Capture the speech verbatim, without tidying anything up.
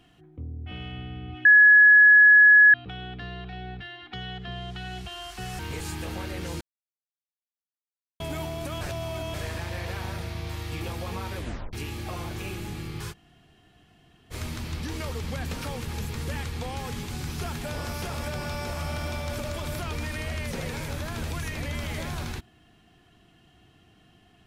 It's the one and only Snoop Dogg. You know I'm out of D R E. You know the West Coast is back for all you suckers. So put something in it. Put it in.